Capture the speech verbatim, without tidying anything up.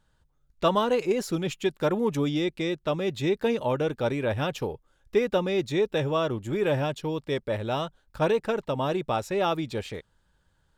તમારે એ સુનિશ્ચિત કરવું જોઈએ કે તમે જે કંઈ ઓર્ડર કરી રહ્યાં છો તે તમે જે તહેવાર ઉજવી રહ્યાં છો તે પહેલાં ખરેખર તમારી પાસે આવી જશે.